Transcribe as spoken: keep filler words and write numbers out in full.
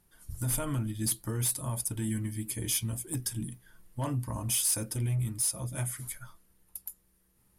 The family dispersed after the unification of Italy, one branch settling in South Africa.